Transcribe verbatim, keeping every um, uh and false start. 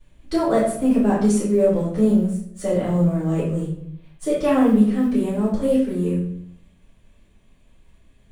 "Don't let's think about disagreeable things," said Eleanor lightly. "Sit down and be comfy, and I'll play for you."